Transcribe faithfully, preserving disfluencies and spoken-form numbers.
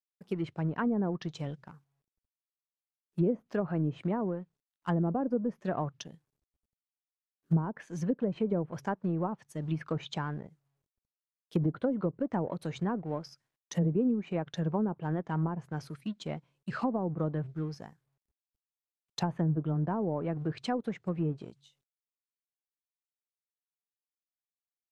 kiedyś pani Ania nauczycielka. Jest trochę nieśmiały, ale ma bardzo bystre oczy. Max zwykle siedział w ostatniej ławce blisko ściany. Kiedy ktoś go pytał o coś na głos, czerwienił się jak czerwona planeta Mars na suficie i chował brodę w bluzę. Czasem wyglądało, jakby chciał coś powiedzieć.